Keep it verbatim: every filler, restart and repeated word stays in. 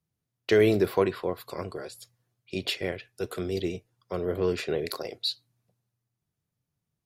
During the forty-fourth Congress, he chaired the Committee on Revolutionary Claims.